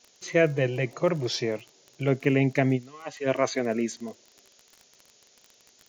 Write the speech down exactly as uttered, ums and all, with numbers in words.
de Le Corbusier, lo que le encaminó hacia el racionalismo.